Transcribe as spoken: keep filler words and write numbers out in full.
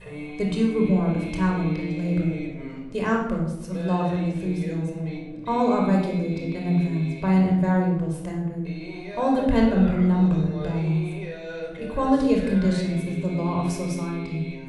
The due reward of talent and labor, the outbursts of love and enthusiasm, all are regulated in advance by an invariable standard, all dependent on number and balance. Equality of conditions is the law of society.